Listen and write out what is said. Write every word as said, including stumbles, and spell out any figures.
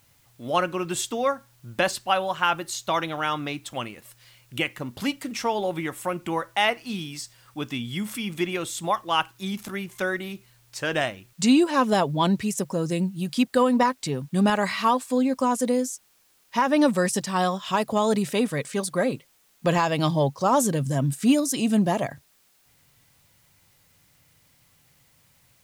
Want to go to the store? Best Buy will have it starting around May twentieth. Get complete control over your front door at ease with the Eufy Video Smart Lock E three thirty today. Do you have that one piece of clothing you keep going back to, no matter how full your closet is? Having a versatile, high-quality favorite feels great, but having a whole closet of them feels even better.